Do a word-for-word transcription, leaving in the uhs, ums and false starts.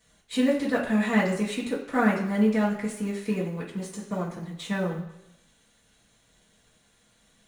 She lifted up her head as if she took pride in any delicacy of feeling which Mister Thornton had shown.